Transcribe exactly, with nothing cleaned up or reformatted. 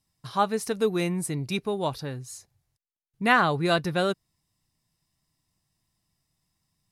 harvest of the winds in deeper waters. Now we are developing